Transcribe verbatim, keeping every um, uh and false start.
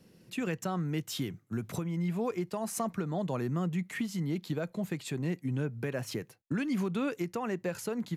est un métier. Le premier niveau étant simplement dans les mains du cuisinier qui va confectionner une belle assiette. Le niveau deux étant les personnes qui